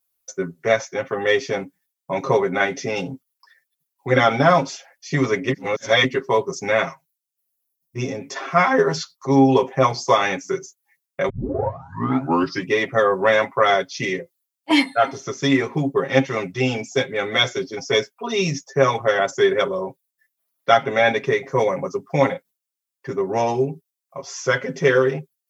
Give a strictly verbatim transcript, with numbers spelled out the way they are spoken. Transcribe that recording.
the best information on COVID nineteen. When I announced she was a gift, let's have your focus now. The entire School of Health Sciences at University gave her a Ram Pride cheer. Doctor Cecilia Hooper, interim dean, sent me a message and says, please tell her I said hello. Doctor Amanda K. Cohen was appointed to the role of Secretary